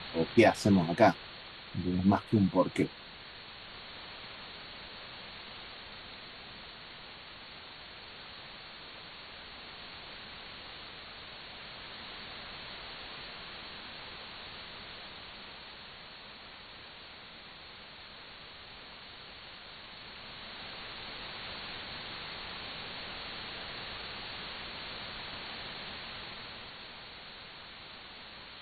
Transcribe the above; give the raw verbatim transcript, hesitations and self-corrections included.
o qué hacemos acá, más que un por qué.